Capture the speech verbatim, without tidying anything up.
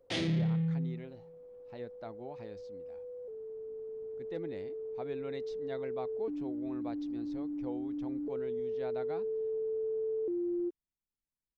악한 일을 하였다고 하였습니다. 그 때문에 바벨론의 침략을 받고 조공을 바치면서 겨우 정권을 유지하다가